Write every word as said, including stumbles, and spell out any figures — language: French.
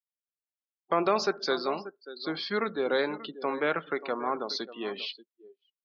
Pendant cette saison, ce furent des reines qui tombèrent fréquemment dans ce piège.